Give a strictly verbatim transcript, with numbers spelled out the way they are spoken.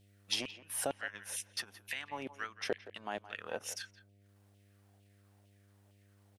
Gene Summers to the family road trip in my playlist.